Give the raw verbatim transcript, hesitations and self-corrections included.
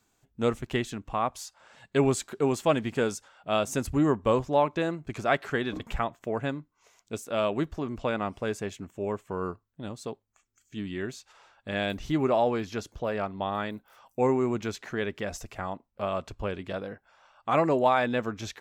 notification pops. It was it was funny because uh, since we were both logged in, because I created an account for him. This, uh, we've been playing on PlayStation four for you know so few years, and he would always just play on mine, or we would just create a guest account uh, to play together. I don't know why I never just